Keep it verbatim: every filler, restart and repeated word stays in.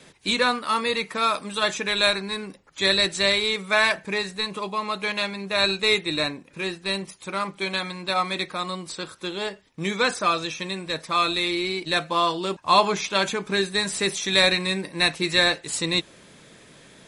İran-Amerika müzakirələrinin gələcəyi və Prezident Obama dönəmində əldə edilən, Prezident Trump dönəmində Amerikanın çıxdığı nüvə sazişinin də taleyi ilə bağlı ABŞ-dakı prezident seçkilərinin nəticəsini